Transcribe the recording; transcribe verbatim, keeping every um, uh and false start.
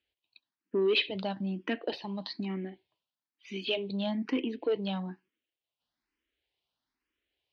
Byłyśmy dawniej tak osamotnione, zziębnięte i zgłodniałe.